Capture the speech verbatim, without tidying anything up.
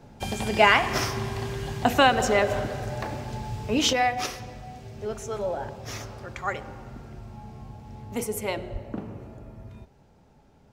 This is the guy? Affirmative. Are you sure? He looks a little, uh, retarded. This is him.